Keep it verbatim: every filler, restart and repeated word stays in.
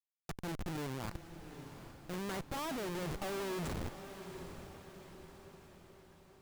come to me a lot. And my father was always